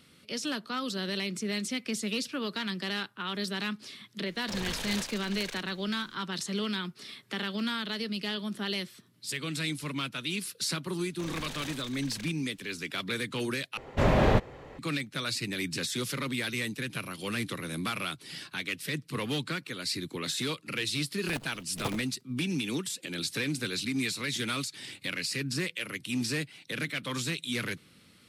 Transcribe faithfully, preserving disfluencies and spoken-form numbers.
és la causa de la incidència que segueix provocant encara a hores d'ara retards en els trens que van de Tarragona a Barcelona. Tarragona, Ràdio, Miquel González. Segons ha informat Adif, s'ha produït un robatori d'almenys vint metres de cable de coure connecta la senyalització ferroviària entre Tarragona i Torredembarra. Aquest fet provoca que la circulació registri retards d'almenys vint minuts en els trens de les línies regionals erre setze, erre quinze, erre catorze i erre